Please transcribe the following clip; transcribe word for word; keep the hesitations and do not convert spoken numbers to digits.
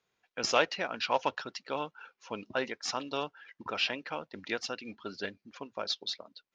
Er ist seither ein scharfer Kritiker von Aljaksandr Lukaschenka, dem derzeitigen Präsidenten von Weißrussland.